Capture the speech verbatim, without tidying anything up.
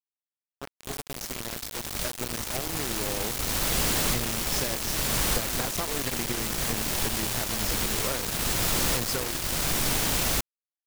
as women's only role, and says that that's not what we're going to be doing in the new heavens and the new earth. And so